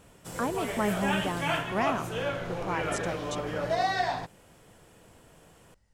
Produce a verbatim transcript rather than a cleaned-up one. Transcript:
I make my home down on the ground, replied Striped Chipmunk.